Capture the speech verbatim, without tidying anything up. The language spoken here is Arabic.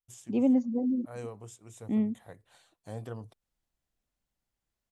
بصي دي بصي بالنسبة لي. ايوه، بص بص هفهمك امم. حاجه. يعني انت لما